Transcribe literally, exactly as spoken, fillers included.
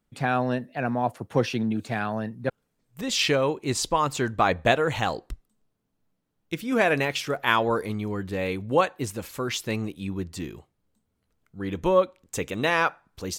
talent, and I'm all for pushing new talent. This show is sponsored by BetterHelp. If you had an extra hour in your day, what is the first thing that you would do? Read a book, take a nap, play